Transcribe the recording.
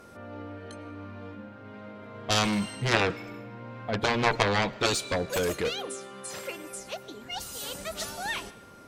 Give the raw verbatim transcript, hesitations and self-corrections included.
Um, here. I don't know if I want this, but I'll take it.